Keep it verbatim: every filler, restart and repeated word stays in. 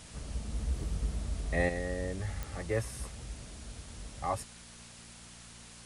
And I guess I'll